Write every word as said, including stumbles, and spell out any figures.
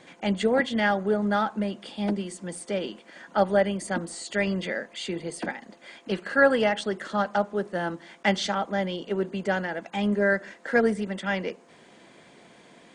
And George now will not make Candy's mistake of letting some stranger shoot his friend. If Curly actually caught up with them and shot Lenny, it would be done out of anger. Curly's even trying to